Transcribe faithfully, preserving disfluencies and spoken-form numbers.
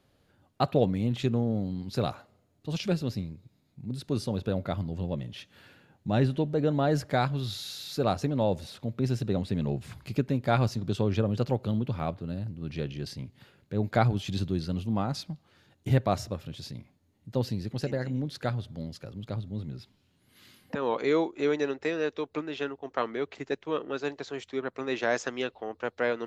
Atualmente, não, sei lá. Só se eu tivesse, assim, muita disposição para pegar um carro novo novamente. Mas eu tô pegando mais carros, sei lá, seminovos. Compensa você pegar um seminovo. Porque que tem carro, assim, que o pessoal geralmente tá trocando muito rápido, né? No dia a dia, assim. Pega um carro, utiliza dois anos no máximo e repassa para frente, assim. Então, assim, você consegue pegar muitos carros bons, cara. Muitos carros bons mesmo. Então, ó, eu, eu ainda não tenho, né? Eu tô planejando comprar o meu. Queria ter umas orientações tuas para planejar essa minha compra, para eu não